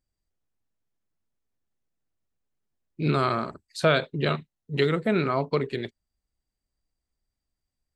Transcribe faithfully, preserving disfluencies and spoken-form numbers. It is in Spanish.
No, o sea, yo, yo creo que no, porque